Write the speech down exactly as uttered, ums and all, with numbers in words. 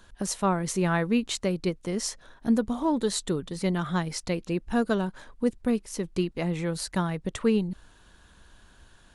As far as the eye reached they did this, and the beholder stood as in a high stately pergola, with breaks of deep azure sky between.